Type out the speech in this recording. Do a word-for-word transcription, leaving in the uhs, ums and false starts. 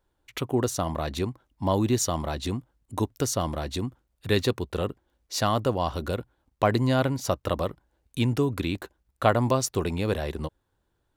രാഷ്ട്രകൂട സാമ്രാജ്യം, മൗര്യ സാമ്രാജ്യം, ഗുപ്ത സാമ്രാജ്യം, രജപുത്രർ, ശാതവാഹകർ, പടിഞ്ഞാറൻ സത്രപർ, ഇന്തോ ഗ്രീക്ക്, കടമ്പാസ് തുടങ്ങിയവരായിരുന്നു.